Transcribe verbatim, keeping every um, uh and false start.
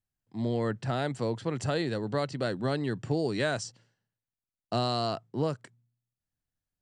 more time, folks. I want to tell you that we're brought to you by Run Your Pool. Yes. Uh, look,